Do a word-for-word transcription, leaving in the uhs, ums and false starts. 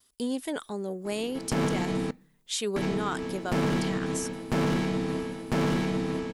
Even on the way to death, she would not give up the task.